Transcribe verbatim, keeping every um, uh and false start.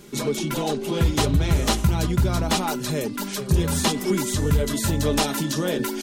but you don't play your man. Now you got a hot head. Dips and creeps with every single life he dread.